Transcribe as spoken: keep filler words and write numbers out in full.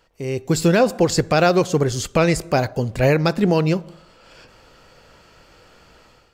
Eh, cuestionados por separado sobre sus planes para contraer matrimonio,